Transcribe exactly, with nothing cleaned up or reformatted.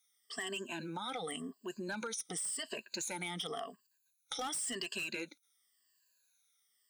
planning and modeling with numbers specific to San Angelo, plus syndicated